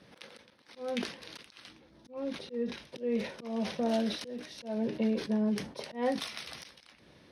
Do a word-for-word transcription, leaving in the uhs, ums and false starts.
One, one, two, three, four, five, six, seven, eight, nine, ten.